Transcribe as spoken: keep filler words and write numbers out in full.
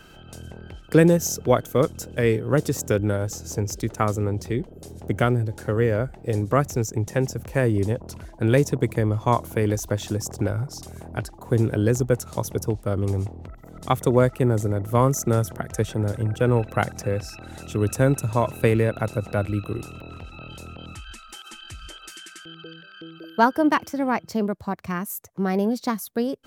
Glynis Whitefoot, a registered nurse since two thousand two, began her career in Brighton's intensive care unit and later became a heart failure specialist nurse at Queen Elizabeth Hospital, Birmingham. After working as an advanced nurse practitioner in general practice, she returned to heart failure at the Dudley Group. Welcome back to the Right Chamber podcast. My name is Jaspreet,